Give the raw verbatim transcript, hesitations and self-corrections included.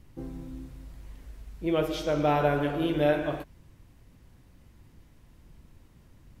Íme az Isten báránya, íme a